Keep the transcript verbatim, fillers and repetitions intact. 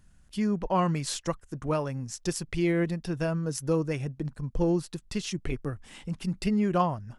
Cube armies struck the dwellings, disappeared into them as though they had been composed of tissue paper, and continued on,